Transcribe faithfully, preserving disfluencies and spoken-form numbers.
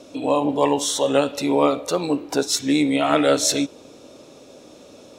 وأفضل الصلاة وأتم التسليم على سيدنا